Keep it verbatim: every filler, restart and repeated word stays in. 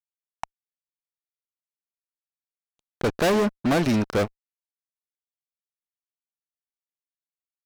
Какая малинка?